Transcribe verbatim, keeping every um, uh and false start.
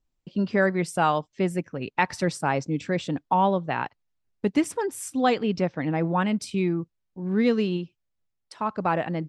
taking care of yourself physically, exercise, nutrition, all of that. But this one's slightly different. And I wanted to really talk about it on a